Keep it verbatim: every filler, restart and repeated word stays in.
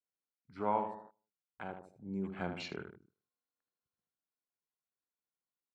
Drove at New Hampshire.